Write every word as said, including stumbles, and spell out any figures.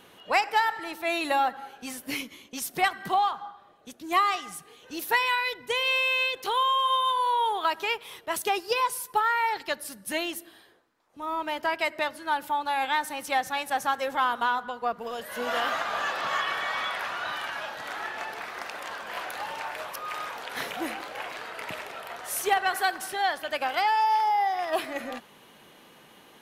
Wake up, les filles, là. Ils, ils se perdent pas. Ils te niaisent. Il fait un détour, OK? Parce qu'il espère que tu te dises, bon, mais tant qu'être perdu dans le fond d'un rang à Saint-Hyacinthe, ça sent déjà en marde, pourquoi pas, tu sais, là? S'il y a personne que ça, c'est correct!